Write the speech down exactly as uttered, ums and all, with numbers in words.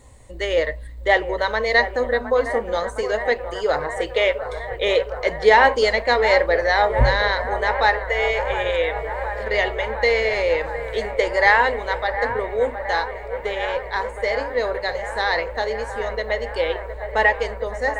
de alguna manera estos reembolsos no han sido efectivas, así que eh, ya tiene que haber, ¿verdad?, una, una parte eh, realmente integral, una parte robusta de hacer y reorganizar esta división de Medicaid para que entonces